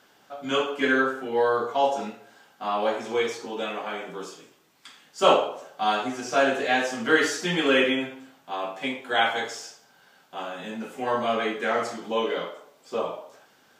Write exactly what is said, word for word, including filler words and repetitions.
milk getter for Carlton uh, while he's away at school down at Ohio University. So uh, he's decided to add some very stimulating uh, pink graphics uh, in the form of a Downscoop logo. So